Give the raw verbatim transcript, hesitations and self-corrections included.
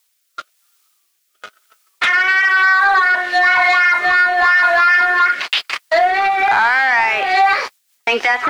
Alright. Think that's